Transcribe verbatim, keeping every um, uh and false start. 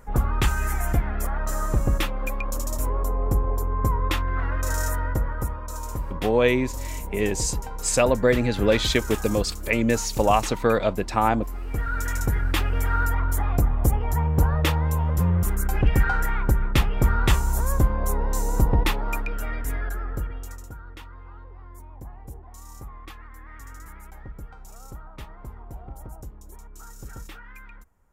Boys is celebrating his relationship with the most famous philosopher of the time.